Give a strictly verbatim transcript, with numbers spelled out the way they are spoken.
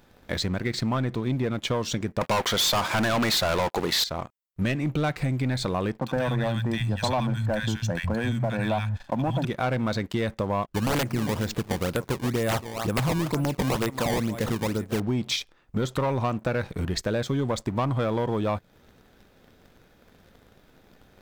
Esimerkiksi mainitun Indiana Jonesinkin tapauksessa hänen omissa elokuvissaan. Men in Black-henkinen salaliittoteoriointi ja salamyhkäisyys seikkojen ympärillä on muutenkin äärimmäisen kiehtovaa ja mielenkiintoisesti toteutettu idea, ja vähän niin kuin muutama viikko aiemmin käsitelty The Witch, myös Trollhunter yhdistelee sujuvasti vanhoja loruja